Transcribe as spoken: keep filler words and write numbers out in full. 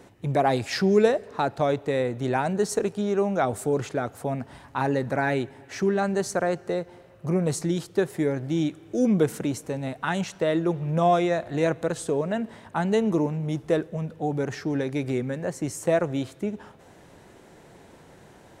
Im Bereich Schule hat heute die Landesregierung auf Vorschlag von alle drei Schullandesräte grünes Licht für die unbefristete Einstellung neuer Lehrpersonen an den Grund-, Mittel- und Oberschule gegeben. Das ist sehr wichtig.